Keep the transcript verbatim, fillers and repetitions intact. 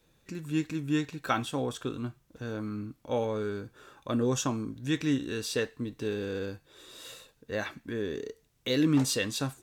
virkelig, virkelig, virkelig grænseoverskridende. Øhm, og, øh, og noget, som virkelig øh, satte mit, øh, ja, øh, alle mine sanser